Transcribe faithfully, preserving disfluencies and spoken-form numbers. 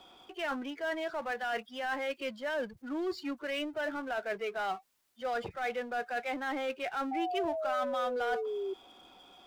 कि अमेरिका ने खबरदार किया है कि जल्द रूस यूक्रेन पर हमला कर देगा। जॉर्ज फ्राइडनबर्ग का कहना है कि अमेरिकी हुक्काम मामला